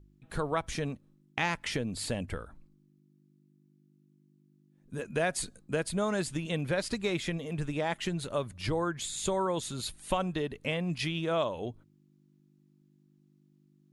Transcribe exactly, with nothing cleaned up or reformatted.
Corruption Action Center. That's that's known as the Investigation into the Actions of George Soros's funded N G O,